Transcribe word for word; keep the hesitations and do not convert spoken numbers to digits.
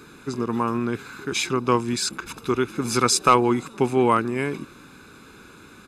z normalnych środowisk, w których wzrastało ich powołanie.